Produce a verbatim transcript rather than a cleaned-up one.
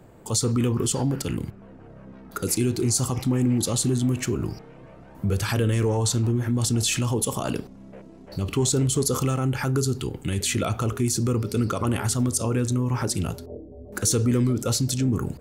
قصب بلا برأسه عمتلهم كأسئلة إنسا خبت ماين موسى سلزمة شولو بتحدى نيرو عوسن بمحماس نتشلها وتقالم نبتوسن مسوس أخلار عند حجزته نيتشيل أكل كيس بر بتنقعني عسامة أورياز نورو حزينات كأسب بلا مبتأسن تجمرو